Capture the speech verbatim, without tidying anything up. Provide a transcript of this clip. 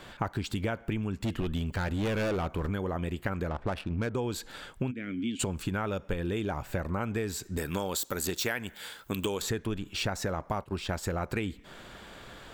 A câștigat primul titlu din carieră la turneul american de la Flushing Meadows, unde a învins-o în finală pe Leila Fernandez, de nouăsprezece ani, în două seturi, șase la patru, șase la trei.